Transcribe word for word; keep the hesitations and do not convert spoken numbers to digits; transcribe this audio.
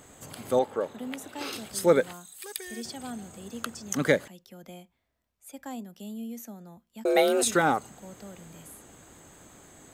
Velcro. Slip it. Okay. Main strap.